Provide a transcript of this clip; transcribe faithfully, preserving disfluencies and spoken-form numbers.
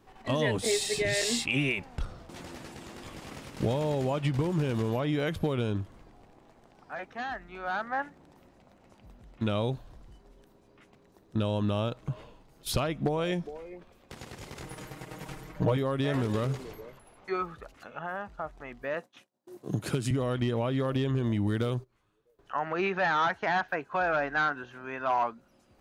Oh, sheep. Whoa, why'd you boom him and why are you exporting? I can. You admin? No. No, I'm not. Psych, boy. Why you already in him, bro? You handcuffed me, bitch. Because you already, why you already in him, you weirdo? I'm leaving. I can't quit right now. Just relog.